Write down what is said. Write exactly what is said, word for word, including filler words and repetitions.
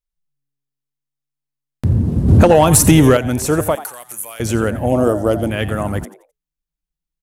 Hello, I'm Steve Redmond, Certified Crop Advisor and owner of Redmond Agronomics.